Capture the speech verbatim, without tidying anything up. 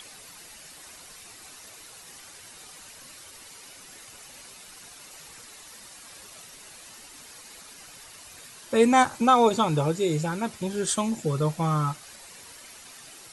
哎，那那我想了解一下，那平时生活的话，